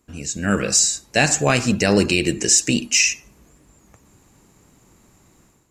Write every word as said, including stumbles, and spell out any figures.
He's nervous. That's why he delegated the speech.